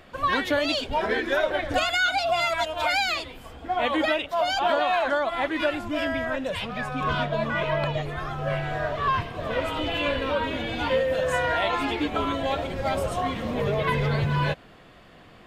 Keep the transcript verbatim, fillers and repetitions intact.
We're trying to keep... Get out of here with kids! Everybody, girl, girl, everybody's moving behind us. We're just keeping people moving. Those people are not moving with us. Those people walking across the street are moving.